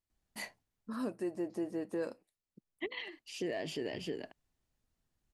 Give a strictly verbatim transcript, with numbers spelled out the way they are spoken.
哦，对对对对对，是的，是的，是的。